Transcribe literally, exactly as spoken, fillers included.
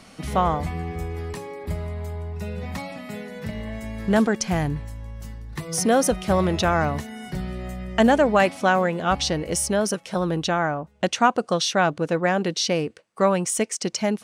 fall. Number ten. Snows of Kilimanjaro. Another white flowering option is Snows of Kilimanjaro, a tropical shrub with a rounded shape, growing six to ten